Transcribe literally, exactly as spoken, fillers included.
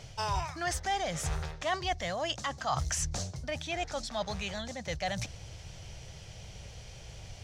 No esperes. Cámbiate hoy a Cox. Requiere Cox Mobile Gig Unlimited garantía.